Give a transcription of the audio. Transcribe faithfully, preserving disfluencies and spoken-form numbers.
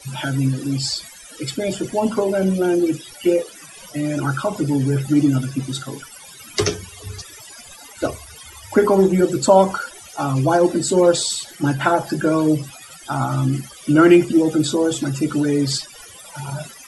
having at least experience with one programming language, Git, and are comfortable with reading other people's code. So, quick overview of the talk, uh, why open source, my path to go, um, learning through open source, my takeaways, uh,